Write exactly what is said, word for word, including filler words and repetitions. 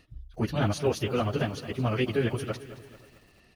Kuid mõlemast loost jäi kõlama tõdemus, et Jumala riigi tööle kutsutakse